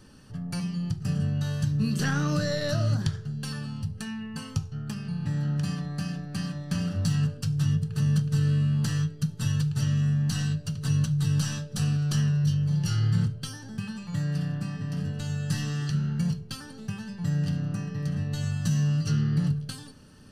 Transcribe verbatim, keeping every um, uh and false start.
Down well,